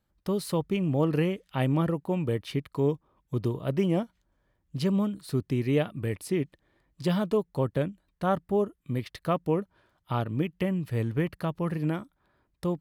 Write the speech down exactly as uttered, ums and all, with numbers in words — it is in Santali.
ᱛᱚ ᱥᱚᱯᱤᱝ ᱢᱚᱞ ᱨᱮ ᱟᱭᱢᱟ ᱨᱚᱠᱚᱢ ᱵᱮᱰᱥᱤᱴ ᱠᱚ ᱩᱫᱩᱜ ᱟᱹᱫᱤᱧᱟ, ᱡᱮᱢᱚᱱ ᱥᱩᱛᱤ ᱨᱮᱭᱟᱜ ᱵᱮᱰᱥᱤᱴ ᱡᱟᱦᱟᱸ ᱫᱚ ᱠᱚᱴᱚᱱ, ᱛᱟᱨᱯᱚᱨ ᱢᱤᱠᱥᱰ ᱠᱟᱯᱚᱲ ᱟᱨ ᱢᱤᱫᱴᱮᱱ ᱵᱷᱮᱞᱵᱷᱮᱴ ᱠᱟᱯᱚᱲ ᱨᱮᱱᱟᱜ᱾ ᱛᱚ